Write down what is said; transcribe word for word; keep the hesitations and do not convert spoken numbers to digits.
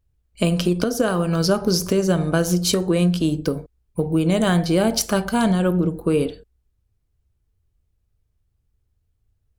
Enkaito zaawe nooza kuziteeza mubazi ki ogw'enkaito ogwine erangi ya kitaka nari ogurikwera?